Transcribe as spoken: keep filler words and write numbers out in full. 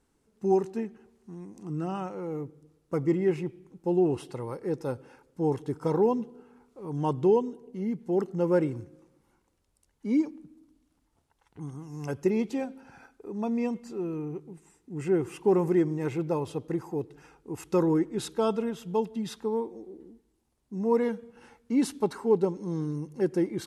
порты на побережье полуострова. Это порты Корон, Мадон и порт Наварин. И третий момент. Уже в скором времени ожидался приход второй эскадры с Балтийского моря. И с подходом этой эскадры